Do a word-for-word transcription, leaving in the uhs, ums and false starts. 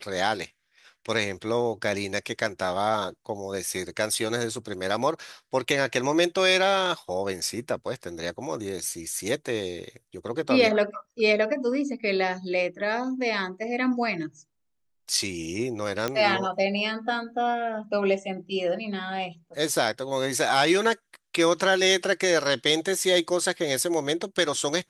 reales. Por ejemplo, Karina que cantaba, como decir, canciones de su primer amor, porque en aquel momento era jovencita, pues tendría como diecisiete. Yo creo que Y todavía. es lo, y es lo que tú dices, que las letras de antes eran buenas. Sí, no O eran, sea, no, no tenían tanta doble sentido ni nada de esto. exacto, como que dice, hay una que otra letra que de repente sí hay cosas que en ese momento, pero son